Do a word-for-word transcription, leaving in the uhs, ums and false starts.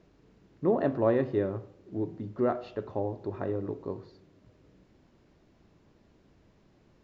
no employer here would begrudge the call to hire locals